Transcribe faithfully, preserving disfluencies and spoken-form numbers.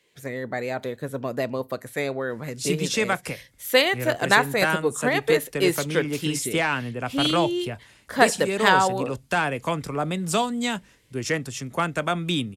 everybody out there because of that motherfucking sand word. Si diceva che Santa, not Santa, but Krampus is strategic. Cristiane della parrocchia desiderose di lottare contro la menzogna, duecentocinquanta bambini